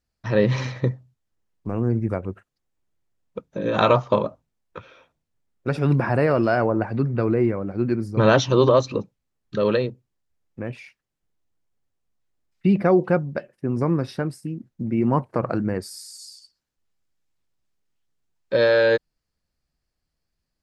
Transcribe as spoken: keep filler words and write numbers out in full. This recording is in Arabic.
يعني معلومة جديدة على فكرة. اعرفها بقى. ملهاش حدود بحرية ولا إيه؟ ولا حدود دولية ولا حدود ايه بالظبط؟ ملهاش حدود اصلا، دولية. ماشي. في كوكب في نظامنا الشمسي بيمطر ألماس. آه